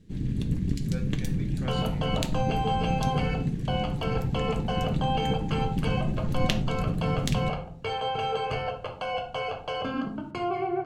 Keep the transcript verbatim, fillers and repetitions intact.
But can we trust you?